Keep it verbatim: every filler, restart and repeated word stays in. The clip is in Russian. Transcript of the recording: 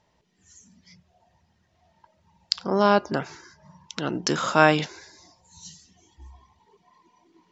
Ладно, отдыхай.